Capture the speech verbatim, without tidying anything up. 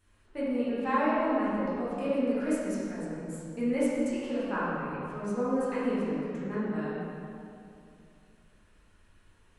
been the invariable method of giving the Christmas presents in this particular family for as long as any of them could remember.